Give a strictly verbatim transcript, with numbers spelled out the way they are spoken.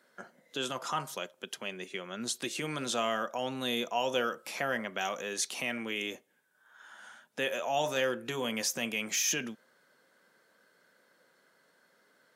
There's no conflict between the humans. The humans are only, all they're caring about is can we, they, all they're doing is thinking, should